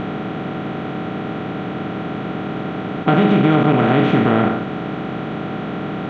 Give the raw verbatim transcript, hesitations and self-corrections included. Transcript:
I think your girlfriend will hate you, bro.